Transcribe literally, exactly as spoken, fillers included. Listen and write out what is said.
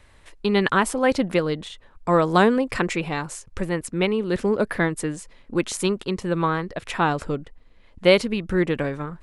in an isolated village or a lonely country house presents many little occurrences which sink into the mind of childhood, there to be brooded over